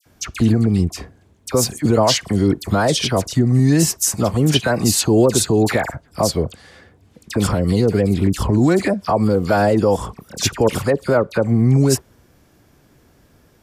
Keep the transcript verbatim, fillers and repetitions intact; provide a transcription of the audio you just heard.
spielen wir nicht. Das überrascht mich, weil die Meisterschaft hier müsste es nach meinem Verständnis so oder so geben. Also, dann kann ich mehr oder weniger Leute schauen, aber weil doch der sportliche Wettbewerb, der muss